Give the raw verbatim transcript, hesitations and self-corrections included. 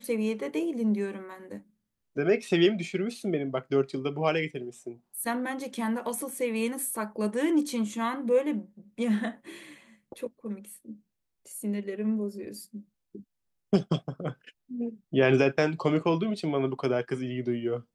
seviyede değildin diyorum ben de. Demek seviyemi düşürmüşsün benim bak dört yılda bu hale getirmişsin. Sen bence kendi asıl seviyeni sakladığın için şu an böyle çok komiksin. Sinirlerimi bozuyorsun. Yani zaten komik olduğum için bana bu kadar kız ilgi duyuyor.